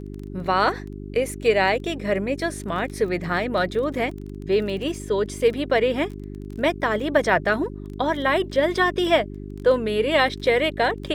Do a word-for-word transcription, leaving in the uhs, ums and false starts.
वाह, इस किराये के घर में जो स्मार्ट सुविधाएँ मौजूद हैं वे मेरी सोच से भी परे हैं। मैं ताली बजाता हूँ और लाइट जल जाती है तो मेरे आश्चर्य का